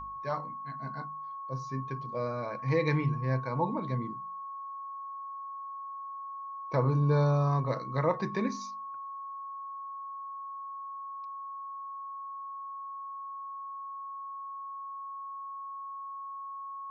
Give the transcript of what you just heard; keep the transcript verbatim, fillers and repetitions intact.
بتاع- بس انت بتبقى هي جميله، هي كمجمل جميله. طب ال- ج- جربت التنس؟